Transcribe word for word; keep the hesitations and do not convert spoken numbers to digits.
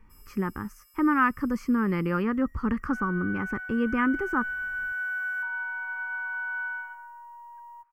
Çilemez. Hemen arkadaşını öneriyor. Ya diyor para kazandım gel sen. Airbnb'de zaten